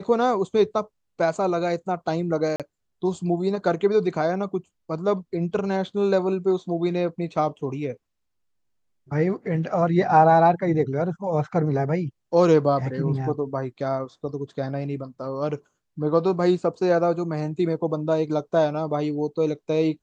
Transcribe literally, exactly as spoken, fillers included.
देखो ना, उसमें इतना पैसा लगा है, इतना टाइम लगा है, तो उस मूवी ने करके भी तो दिखाया ना कुछ। मतलब इंटरनेशनल लेवल पे उस मूवी ने अपनी छाप छोड़ी है। भाई एंड- और ये आर आर आर का ही देख लो यार, उसको ऑस्कर मिला है भाई। अरे बाप है रे, कि नहीं उसको यार? तो भाई क्या, उसका तो कुछ कहना ही नहीं बनता। और मेरे को तो भाई सबसे ज्यादा जो मेहनती मेरे को बंदा एक लगता है ना भाई, वो तो लगता है एक